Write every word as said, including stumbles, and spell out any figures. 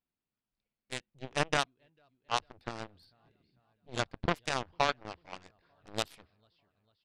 it, you end up, oftentimes, you have to push down hard enough on it, unless you're